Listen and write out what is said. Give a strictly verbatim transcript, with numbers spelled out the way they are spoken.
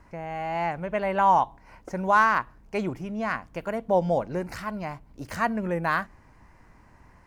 แกไม่เป็นไรหรอกฉันว่าแกอยู่ที่เนี่ยแกก็ได้โปรโมทเลื่อนขั้นไงอีกขั้นหนึ่งเลยนะ